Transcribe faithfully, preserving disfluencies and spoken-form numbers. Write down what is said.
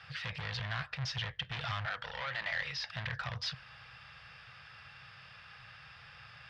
figures are not considered to be honorable ordinaries and are called